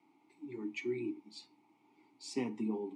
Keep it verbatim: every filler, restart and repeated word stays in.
your dreams," said the old